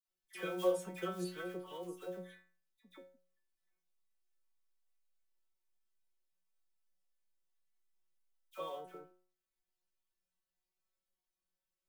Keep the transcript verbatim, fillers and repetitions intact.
يلا اصلا كلام مش فاكر خالص ده. اه